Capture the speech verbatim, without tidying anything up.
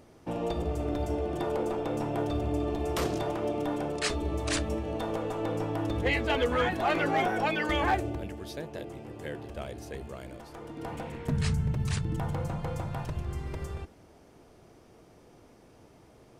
Hands on the roof, on the roof, on the roof! one hundred percent I'd be prepared to die to save rhinos.